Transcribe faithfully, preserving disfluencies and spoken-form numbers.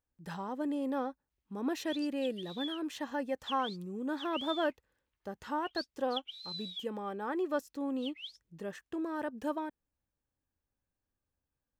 धावनेन मम शरीरे लवणांशः यथा न्यूनः अभवत् तथा तत्र अविद्यमानानि वस्तूनि द्रष्टुम् आरब्धवान्।